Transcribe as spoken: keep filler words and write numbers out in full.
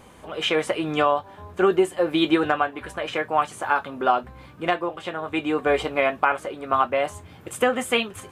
kung i-share sa inyo through this uh, video naman, because na-share ko nga siya sa aking vlog. Ginagawa ko siya ng video version ngayon para sa inyo mga best. It's still the same, it's